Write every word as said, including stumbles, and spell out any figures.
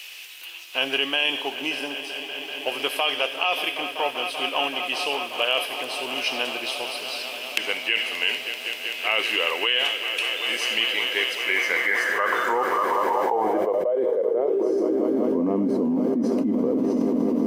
and remain cognizant of the fact that African problems will only be solved by African solutions and resources. Ladies and gentlemen, as you are aware, this meeting takes place against the backdrop of the barbaric attacks on arms of peacekeepers